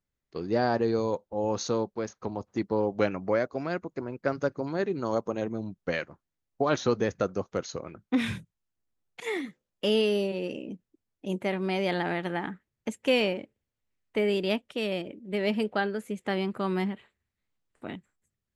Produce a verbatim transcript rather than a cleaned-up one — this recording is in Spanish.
diario, oso, pues como tipo, bueno, voy a comer porque me encanta comer y no voy a ponerme un pero. ¿Cuál sos de estas dos personas? Eh, Intermedia, la verdad. Es que te diría que de vez en cuando sí está bien comer. Pues.